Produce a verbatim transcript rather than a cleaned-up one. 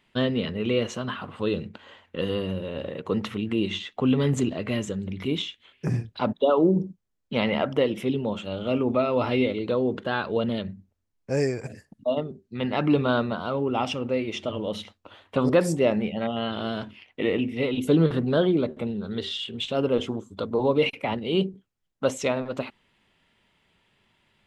كمان يعني ليا سنة حرفيا. آه كنت في الجيش، كل ما انزل اجازة من الجيش ابدأه، يعني ابدأ الفيلم واشغله بقى وهيئ الجو بتاع وانام. ايوه. فاهم؟ من قبل ما, ما اول عشر دقايق يشتغلوا اصلا. فبجد بص، يعني انا ال- ال- الفيلم في دماغي، لكن مش مش قادر اشوفه. طب هو بيحكي عن ايه؟ بس يعني ما